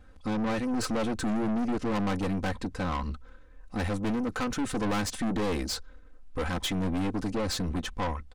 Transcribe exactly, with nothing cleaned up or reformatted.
I am writing this letter to you immediately on my getting back to town. I have been in the country for the last few days. Perhaps you may be able to guess in which part.